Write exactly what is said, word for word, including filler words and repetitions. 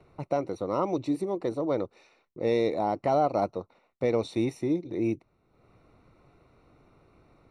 Bastante, sonaba muchísimo que eso, bueno, eh, a cada rato. Pero sí, sí, y